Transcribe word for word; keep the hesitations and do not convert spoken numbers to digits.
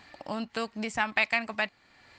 untuk disampaikan kepada